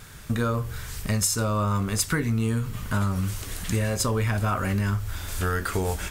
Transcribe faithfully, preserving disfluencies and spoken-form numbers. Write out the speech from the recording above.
ago, and so um, it's pretty new. Um, yeah, that's all we have out right now. Very cool.